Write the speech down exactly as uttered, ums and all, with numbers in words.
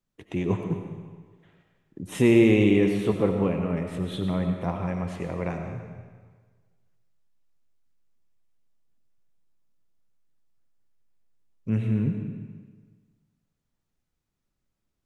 Tío. Sí, es súper bueno, eso es una ventaja demasiado grande. Ujú.